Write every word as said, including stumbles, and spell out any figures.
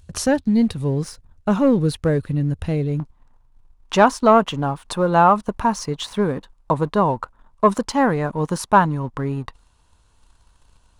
At certain intervals, a hole was broken in the paling, just large enough to allow of the passage through it of a dog, of the terrier or the spaniel breed.